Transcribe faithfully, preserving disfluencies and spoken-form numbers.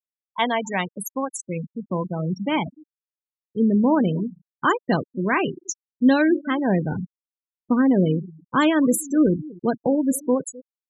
and I drank a sports drink before going to bed. In the morning, I felt great. No hangover. Finally, I understood what all the sports